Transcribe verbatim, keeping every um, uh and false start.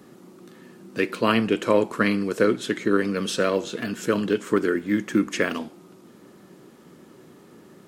They climbed a tall crane without securing themselves and filmed it for their YouTube channel.